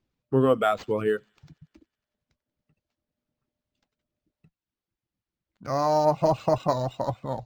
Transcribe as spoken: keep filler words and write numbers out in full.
We're going basketball here. Oh, ho, ho, ho, ho, ho.